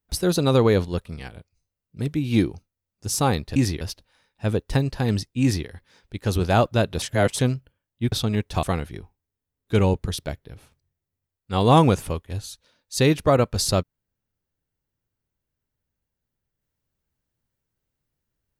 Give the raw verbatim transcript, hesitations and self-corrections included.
there's another way of looking at it. Maybe you, the scientist, have it ten times easier because without that distraction, you focus on your top in front of you. Good old perspective. Now, along with focus, Sage brought up a subject